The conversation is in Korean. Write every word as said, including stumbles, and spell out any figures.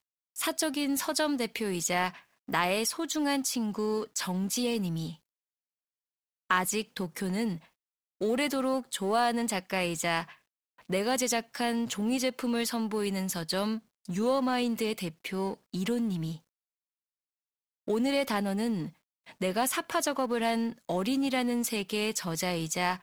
사적인 서점 대표이자 나의 소중한 친구 정지혜 님이 아직 도쿄는 오래도록 좋아하는 작가이자 내가 제작한 종이 제품을 선보이는 서점 유어마인드의 대표 이론 님이 오늘의 단어는 내가 사파 작업을 한 어린이라는 세계의 저자이자